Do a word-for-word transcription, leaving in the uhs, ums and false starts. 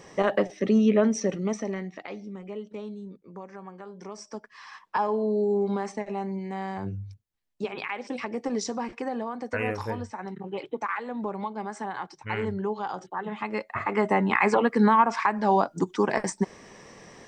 لا فريلانسر مثلا في اي مجال تاني بره مجال دراستك، او مثلا مم. يعني عارف الحاجات اللي شبه كده، اللي هو انت تبعد ايوه فاهم. خالص عن المجال، تتعلم برمجة مثلا او تتعلم مم. لغة او تتعلم حاجة حاجة تانية. عايزة اقولك ان انا اعرف حد هو دكتور اسنان